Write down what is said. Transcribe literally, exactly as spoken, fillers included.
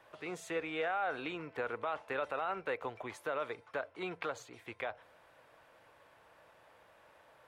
In Serie A l'Inter batte l'Atalanta e conquista la vetta in classifica.